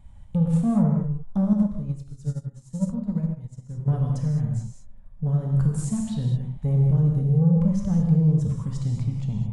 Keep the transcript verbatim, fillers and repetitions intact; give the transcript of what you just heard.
Inform, all the plays preserve the cynical directness of their model turns, while in conception they embody the noblest ideals of Christian teaching.